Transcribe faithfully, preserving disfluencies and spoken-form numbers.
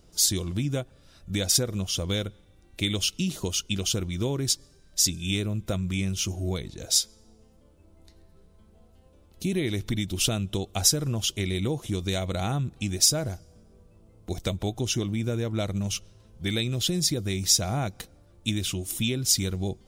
se olvida de hacernos saber que los hijos y los servidores siguieron también sus huellas. ¿Quiere el Espíritu Santo hacernos el elogio de Abraham y de Sara? Pues tampoco se olvida de hablarnos de la inocencia de Isaac y de su fiel siervo